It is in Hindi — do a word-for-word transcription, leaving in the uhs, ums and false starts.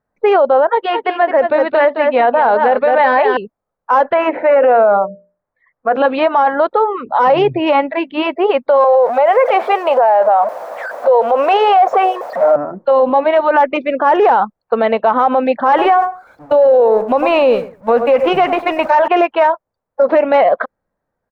ही होता था ना कि एक दिन मैं घर पे भी तो ऐसे किया था। घर पे मैं आई, आते ही फिर अ, मतलब ये मान लो तुम आई थी, एंट्री की थी, तो मैंने ना टिफिन नहीं खाया था, तो मम्मी ऐसे ही, हाँ तो मम्मी ने बोला टिफिन खा लिया, तो मैंने कहा हाँ मम्मी खा लिया। तो मम्मी बोलती है ठीक है टिफिन निकाल के लेके आ। तो फिर मैं